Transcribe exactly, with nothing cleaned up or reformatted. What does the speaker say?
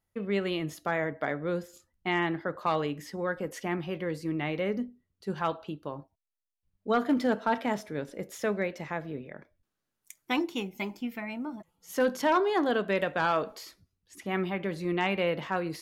Really inspired by Ruth and her colleagues who work at Scam Haters United to help people. Welcome to the podcast, Ruth. It's so great to have you here. Thank you. Thank you very much. So tell me a little bit about Scam Haters United, how you